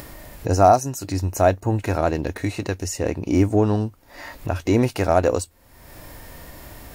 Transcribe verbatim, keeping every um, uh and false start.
Wir saßen zu diesem Zeitpunkt gerade in der Küche der bisherigen Ehewohnung, nachdem ich gerade aus